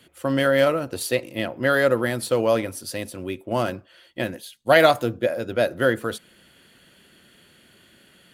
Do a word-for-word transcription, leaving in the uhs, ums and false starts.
from Mariota. The Saint, you know, Mariota ran so well against the Saints in week one, and it's right off the the bat, very first